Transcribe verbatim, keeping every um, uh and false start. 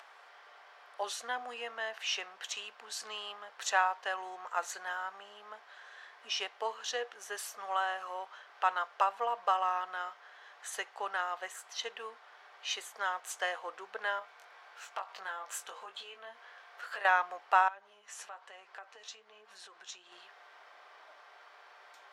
Oznamujeme všem příbuzným, přátelům a známým, že pohřeb zesnulého pana Pavla Balána se koná ve středu šestnáctého dubna v patnáct hodin v chrámu Páni svaté Kateřiny v Zubří.